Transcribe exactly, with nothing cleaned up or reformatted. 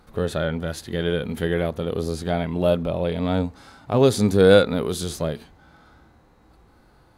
Of course, I investigated it and figured out that it was this guy named Leadbelly, and I, I listened to it, and it was just like,